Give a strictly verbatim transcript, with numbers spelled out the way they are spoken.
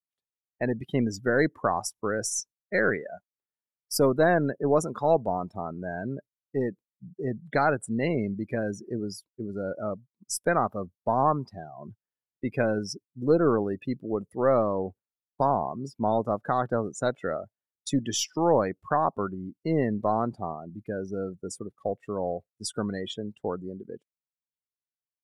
and it became this very prosperous area. So then it wasn't called Bonton then. It it got its name because it was it was a, a spinoff of Bombtown, because literally people would throw bombs, Molotov cocktails, et cetera, to destroy property in Bonton because of the sort of cultural discrimination toward the individual.